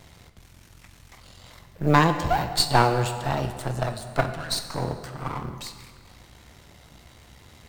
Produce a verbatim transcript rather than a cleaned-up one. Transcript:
My dad's daughters paid for those public school proms.